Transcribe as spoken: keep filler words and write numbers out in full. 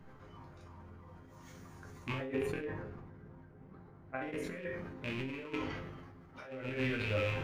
My expert, I expect a video I will